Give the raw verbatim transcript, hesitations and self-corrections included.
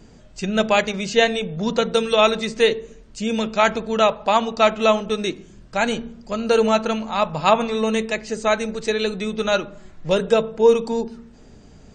చిన్నపాటి విషయాన్ని భూతద్దంలో ఆలోచిస్తే చీమ కాటు కూడా పాము కాటులా ఉంటుంది. కానీ కొందరు మాత్రం ఆ భావనలోనే కక్ష సాధింపు చర్యలకు దిగుతున్నారు. వర్గ పోరుకు